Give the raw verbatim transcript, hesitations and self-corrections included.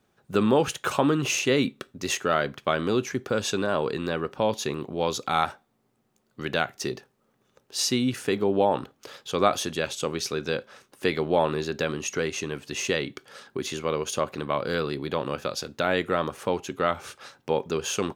The most common shape described by military personnel in their reporting was a redacted. See figure one. So that suggests obviously that figure one is a demonstration of the shape, which is what I was talking about earlier. We don't know if that's a diagram, a photograph, but there was some